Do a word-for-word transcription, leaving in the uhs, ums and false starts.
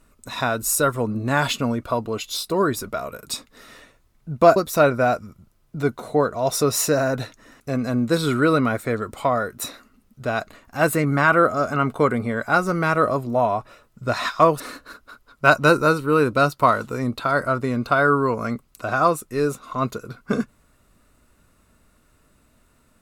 had several nationally published stories about it. But flip side of that, the court also said, and, and this is really my favorite part, that as a matter of, and I'm quoting here, as a matter of law, the House, that, that that's really the best part, the entire of the entire ruling, the house is haunted.